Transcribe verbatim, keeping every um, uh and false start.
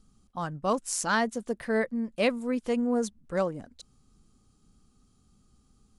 On both sides of the curtain, everything was brilliant.